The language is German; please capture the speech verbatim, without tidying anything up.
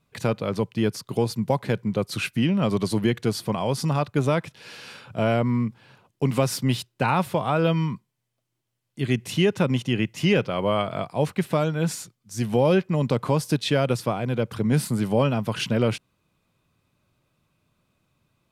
hat, als ob die jetzt großen Bock hätten, da zu spielen. Also das, so wirkt es von außen, hart gesagt. Ähm, und was mich da vor allem irritiert hat, nicht irritiert, aber äh, aufgefallen ist, sie wollten unter Kostic, ja, das war eine der Prämissen, sie wollen einfach schneller